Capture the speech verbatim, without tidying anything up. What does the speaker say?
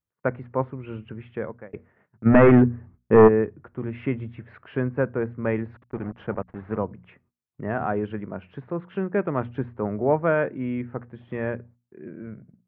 w taki sposób, że rzeczywiście ok, mail, y, który siedzi ci w skrzynce, to jest mail, z którym trzeba coś zrobić, nie? A jeżeli masz czystą skrzynkę, to masz czystą głowę i faktycznie y,